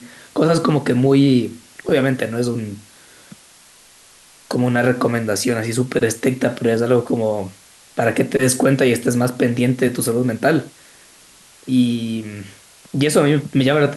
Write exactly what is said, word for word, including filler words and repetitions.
Cosas como que muy, obviamente no es un, como una recomendación así súper estricta, pero es algo como para que te des cuenta y estés más pendiente de tu salud mental. Y, y eso a mí me llama la